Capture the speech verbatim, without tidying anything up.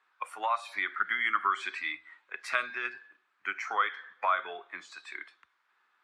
of Philosophy at Purdue University attended Detroit Bible Institute.